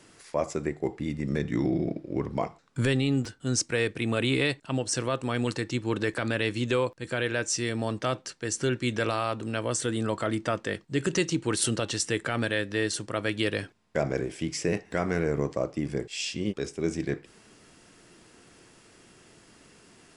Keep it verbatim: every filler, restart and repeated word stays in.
față de copiii din mediul urban. Venind înspre primărie, am observat mai multe tipuri de camere video pe care le-ați montat pe stâlpii de la dumneavoastră din localitate. De câte tipuri sunt aceste camere de supraveghere? Camere fixe, camere rotative și pe străzile